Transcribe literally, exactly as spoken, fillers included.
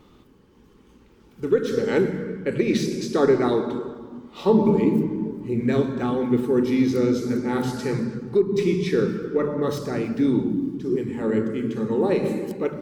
The rich man, at least, started out humbly. He knelt down before Jesus and asked him, "Good teacher, what must I do to inherit eternal life?" But